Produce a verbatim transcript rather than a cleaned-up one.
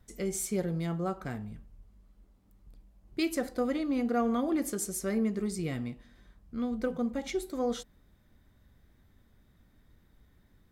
серыми облаками. Петя в то время играл на улице со своими друзьями, но вдруг он почувствовал, что